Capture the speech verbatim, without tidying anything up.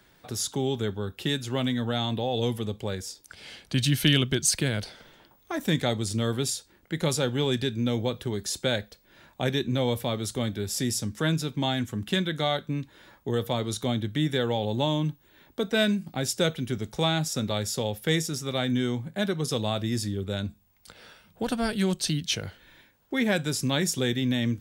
At the school, there were kids running around all over the place. Did you feel a bit scared? I think I was nervous because I really didn't know what to expect. I didn't know if I was going to see some friends of mine from kindergarten or if I was going to be there all alone. But then I stepped into the class and I saw faces that I knew, and it was a lot easier then. What about your teacher? We had this nice lady named